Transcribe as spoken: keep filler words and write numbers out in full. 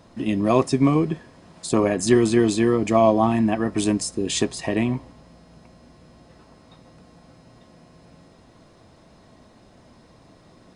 in relative mode. So at zero zero zero, draw a line that represents the ship's heading.